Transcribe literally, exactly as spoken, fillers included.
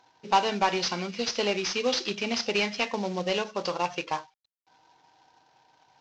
Ha participado en varios anuncios televisivos y tiene experiencia como modelo fotográfica.